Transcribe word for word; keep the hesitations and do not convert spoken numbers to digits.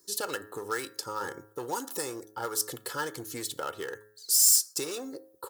just having a great time. The one thing I was con- kind of confused about here, Sting